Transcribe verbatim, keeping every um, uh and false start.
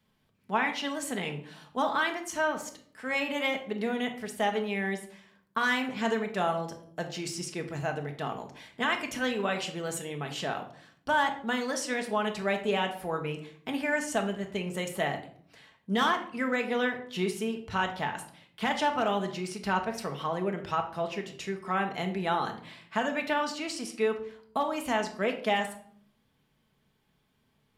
Why aren't you listening? Well, I'm its host. Created it, been doing it for seven years. I'm Heather McDonald of Juicy Scoop with Heather McDonald. Now, I could tell you why you should be listening to my show, but my listeners wanted to write the ad for me, and here are some of the things they said. Not your regular juicy podcast. Catch up on all the juicy topics from Hollywood and pop culture to true crime and beyond. Heather McDonald's Juicy Scoop always has great guests